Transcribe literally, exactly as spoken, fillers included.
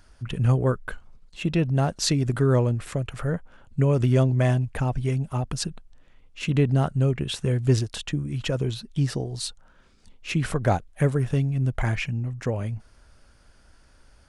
Did not work. She did not see the girl in front of her, nor the young man copying opposite. She did not notice their visits to each other's easels. She forgot everything in the passion of drawing.